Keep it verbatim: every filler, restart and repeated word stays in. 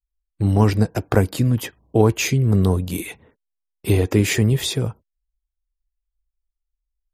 можно опрокинуть очень многие. И это еще не все.